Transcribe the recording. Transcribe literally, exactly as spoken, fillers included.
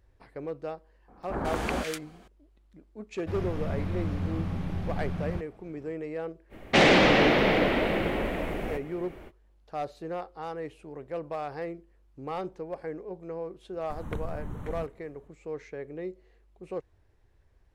maxkamadda halkaas ay ujeedadooda ay leeyihiin waxay tahay inay ku midaynayaan Yurub taasina aanay suuragal ba ahayn maanta waxaynu ognahay sida haddaba ay qoraalkeena ku soo sheegnay ku soo